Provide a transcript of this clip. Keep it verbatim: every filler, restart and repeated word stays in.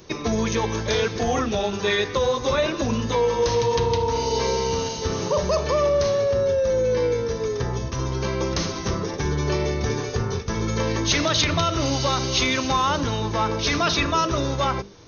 Tuyo, el pulmón de todo el mundo. Shirma, shirma, nuva, shirma, nuva, shirma, shirma, nuva.